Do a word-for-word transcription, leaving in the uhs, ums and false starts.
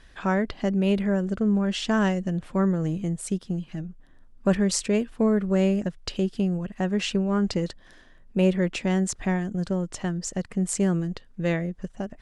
Heart had made her a little more shy than formerly in seeking him, but her straightforward way of taking whatever she wanted made her transparent little attempts at concealment very pathetic.